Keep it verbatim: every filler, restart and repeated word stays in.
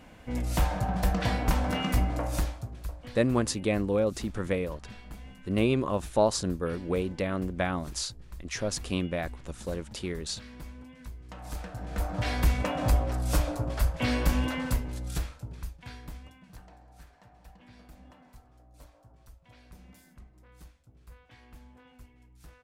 Then once again loyalty prevailed. The name of Falsenberg weighed down the balance, and trust came back with a flood of tears.